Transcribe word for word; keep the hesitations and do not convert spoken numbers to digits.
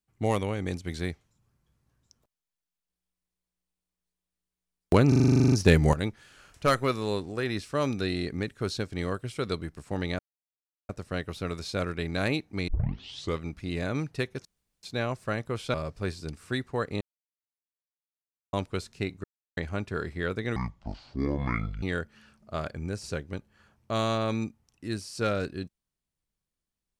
More on the way, Maine's Big Z. Wednesday morning, talk with the ladies from the Midcoast Symphony Orchestra. They'll be performing at the Franco Center this Saturday night, May seven p.m. Tickets now, Franco Center, uh, places in Freeport, and Blomquist, Kate Gray Hunter are here. They're going to be performing here uh, in this segment. Um, is uh,